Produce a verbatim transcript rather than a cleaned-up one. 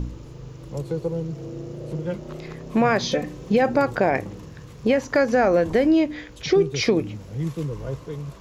Маша, я пока. Я сказала, да не чуть-чуть.